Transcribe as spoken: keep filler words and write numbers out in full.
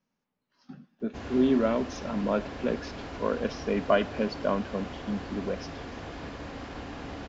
The three routes are multiplexed for as they bypass downtown Keene to the west.